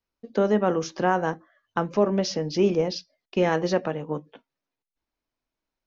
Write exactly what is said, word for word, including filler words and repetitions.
Sector de balustrada amb formes senzilles que ha desaparegut.